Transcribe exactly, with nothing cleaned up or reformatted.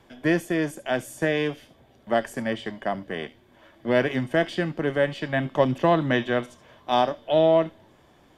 This is a safe vaccination campaign where infection prevention and control measures are all